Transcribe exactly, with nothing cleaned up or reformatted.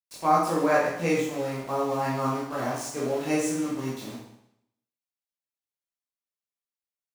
Spots are wet occasionally while lying on the grass. It will hasten the bleaching.